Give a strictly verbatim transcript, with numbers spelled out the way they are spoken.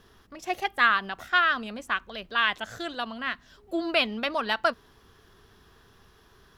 ไม่ใช่แค่จานนะผ้ามันยังไม่ซักเลยลายจะขึ้นแล้วมั้งน่ะกูเหม็นไปหมดแล้วแบบ